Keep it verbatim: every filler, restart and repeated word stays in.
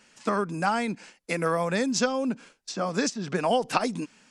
third and nine in their own end zone. So this has been all Titan.